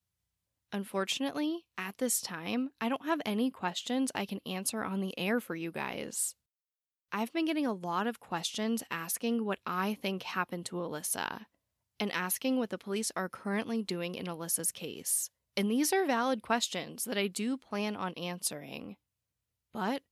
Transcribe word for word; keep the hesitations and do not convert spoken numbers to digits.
Unfortunately, at this time, I don't have any questions I can answer on the air for you guys. I've been getting a lot of questions asking what I think happened to Alyssa, and asking what the police are currently doing in Alyssa's case. And these are valid questions that I do plan on answering. But